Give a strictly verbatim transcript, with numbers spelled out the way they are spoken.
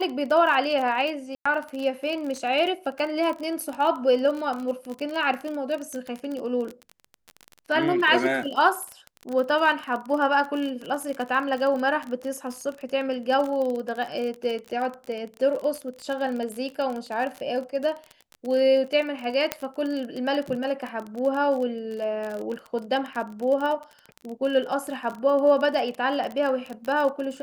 بيدور عليها، عايز يعرف هي فين، مش عارف. فكان ليها اتنين صحاب اللي هم مرفقين لها عارفين الموضوع بس خايفين يقولوا له. فالمهم عاشت في القصر، وطبعا حبوها بقى. كل اللي في القصر كانت عامله جو مرح، بتصحى الصبح تعمل جو ودغ... تقعد ترقص وتشغل مزيكا ومش عارفه ايه وكده وتعمل حاجات. فكل الملك والملكه حبوها وال... والخدام حبوها وكل القصر حبوها، وهو بدأ يتعلق بيها ويحبها، وكل شويه